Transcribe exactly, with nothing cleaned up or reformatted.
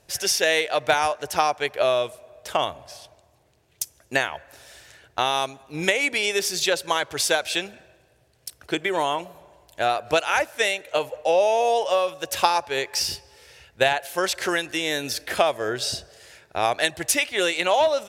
to say about the topic of tongues. Now, um, maybe this is just my perception, could be wrong, uh, but I think of all of the topics that First Corinthians covers, um, and particularly in all of